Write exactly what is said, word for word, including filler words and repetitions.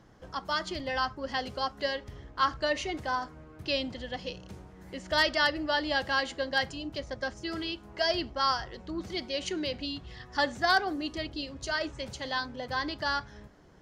Apache लड़ाकू helicopter आकर्षण का केंद्र रहे। स्काई डाइविंग वाली आकाशगंगा टीम के सदस्यों ने कई बार दूसरे देशों में भी हजारों मीटर की ऊंचाई से छलांग लगाने का